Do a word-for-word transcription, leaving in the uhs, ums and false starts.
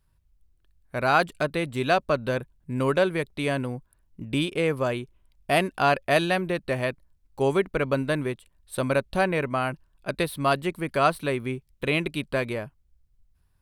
ਰਾਜ ਅਤੇ ਜ਼ਿਲ੍ਹਾ ਪੱਧਰ ਨੋਡਲ ਵਿਅਕਤੀਆਂ ਨੂੰ ਡੀਏਵਾਈ ਐੱਨਆਰਐੱਲਐੱਮ ਦੇ ਤਹਿਤ ਕੋਵਿਡ ਪ੍ਰਬੰਧਨ ਵਿੱਚ ਸਮਰੱਥਾ ਨਿਰਮਾਣ ਅਤੇ ਸਮਾਜਿਕ ਵਿਕਾਸ ਲਈ ਵੀ ਟ੍ਰੇਂਡ ਕੀਤਾ ਗਿਆ।